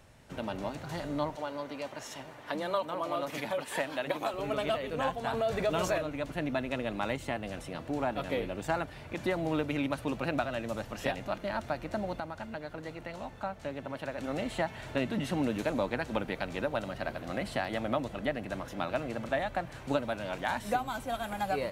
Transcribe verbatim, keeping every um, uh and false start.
Teman-teman, itu hanya nol koma nol tiga persen. Hanya nol koma nol tiga persen dari jumlah penduduk kita itu datang. nol koma nol tiga persen dibandingkan dengan Malaysia, dengan Singapura, dengan okay. Darussalam. Itu yang melebihi lima sampai sepuluh persen, bahkan ada lima belas persen. Ya. Itu artinya apa? Kita mengutamakan tenaga kerja kita yang lokal, tenaga kita masyarakat Indonesia. Dan itu justru menunjukkan bahwa kita keberpihakan kita kepada masyarakat Indonesia yang memang bekerja dan kita maksimalkan dan kita berdayakan, bukan kepada tenaga kerja asing. Gamal, silakan menanggapi.